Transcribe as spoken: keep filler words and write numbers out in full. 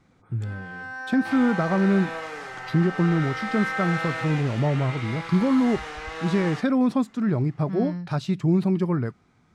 네. 챔스 나가면은 중계권료 뭐 출전 수당 해서 그런 돈이 어마어마하거든요. 그걸로 이제 새로운 선수들을 영입하고 음. 다시 좋은 성적을 내,